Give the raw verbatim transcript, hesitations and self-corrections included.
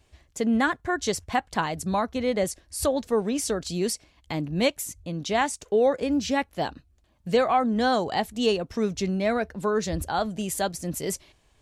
to not purchase peptides marketed as sold for research use and mix, ingest, or inject them. There are no F D A-approved generic versions of these substances,